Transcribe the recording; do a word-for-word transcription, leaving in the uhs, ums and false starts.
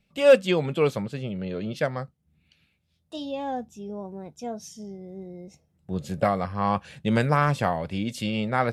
第二集我们做了什么事情？你们有印象吗？第二集我们就是不知道了哈。你们拉小提琴拉了